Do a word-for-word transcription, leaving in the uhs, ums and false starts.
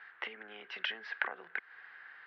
Ты мне эти джинсы продал.